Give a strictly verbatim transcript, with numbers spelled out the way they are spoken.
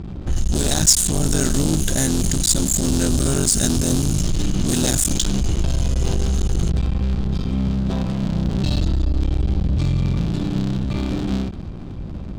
We asked for the route and took some phone numbers, and then we left.